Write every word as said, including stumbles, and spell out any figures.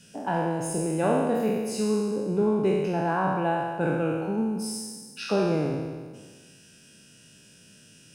Una semegliont affecziun nun declarabla per balcuns sco jeu.